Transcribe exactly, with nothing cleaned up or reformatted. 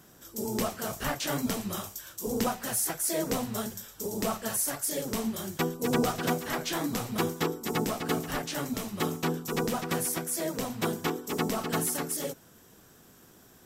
Waka Pachamama, Waka sexy woman, Waka sexy woman, Waka Pachamama, Waka Pachamama, Waka sexy woman, Waka sexy.